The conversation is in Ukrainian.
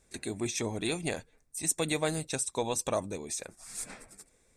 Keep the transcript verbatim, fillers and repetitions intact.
Таки вищого рівня, ці сподівання частково справдилися.